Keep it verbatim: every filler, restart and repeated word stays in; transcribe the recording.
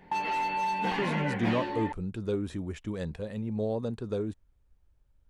The prisons do not open to those who wish to enter any more than to those